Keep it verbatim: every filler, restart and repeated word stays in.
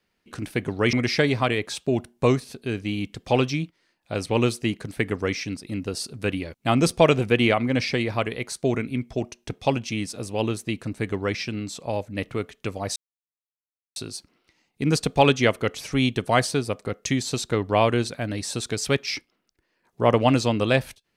configuration. I'm going to show you how to export both the topology as well as the configurations in this video. Now in this part of the video, I'm going to show you how to export and import topologies as well as the configurations of network devices. In this topology, I've got three devices. I've got two Cisco routers and a Cisco switch. Router one is on the left,